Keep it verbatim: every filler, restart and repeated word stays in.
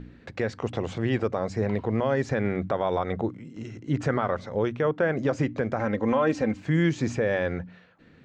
keskustelussa viitataan siihen niin kuin naisen tavallaan niin kuin itsemääräämisoikeuteen ja sitten tähän niin kuin naisen fyysiseen